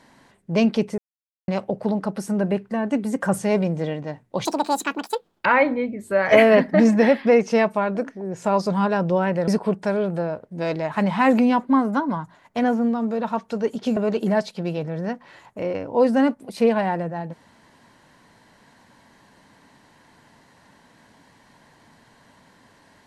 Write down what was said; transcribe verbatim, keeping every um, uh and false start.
Denk getir hani okulun kapısında beklerdi, bizi kasaya bindirirdi. O şekilde köye çıkartmak için. Ay ne güzel. Evet, biz de hep böyle şey yapardık. Sağ olsun hala dua ederim. Bizi kurtarırdı böyle. Hani her gün yapmazdı ama en azından böyle haftada iki gün böyle ilaç gibi gelirdi. Ee, o yüzden hep şeyi hayal ederdim.